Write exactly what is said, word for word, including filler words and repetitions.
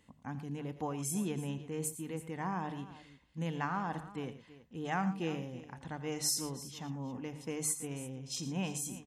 anche nelle poesie, nei testi letterari, nell'arte e anche attraverso, diciamo, le feste cinesi.